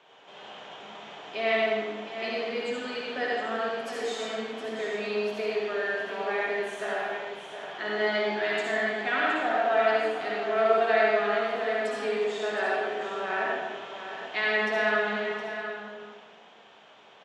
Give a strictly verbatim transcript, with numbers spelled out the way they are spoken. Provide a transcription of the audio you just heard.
and individually put on a petition, put their names, date of birth, and all that good stuff. And then I turned counterclockwise and wrote what I wanted for them to do to shut up and all that. And um,